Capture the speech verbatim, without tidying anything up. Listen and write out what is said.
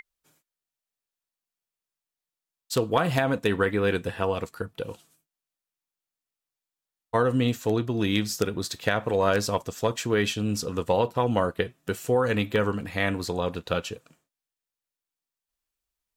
So why haven't they regulated the hell out of crypto? Part of me fully believes that it was to capitalize off the fluctuations of the volatile market before any government hand was allowed to touch it.